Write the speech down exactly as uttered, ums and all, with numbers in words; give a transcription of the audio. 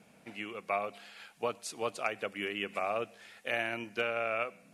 you about what's, what's I W A about. And uh,